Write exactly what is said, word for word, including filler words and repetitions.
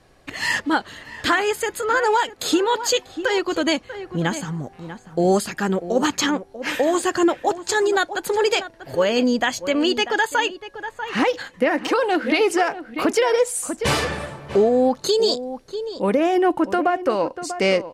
まあ、大切なのは気持ちということで、皆さんも大阪のおばちゃん、大阪のおっちゃんになったつもりで声に出してみてください。はい、では今日のフレーズはこちらです。おおきに。お礼の言葉として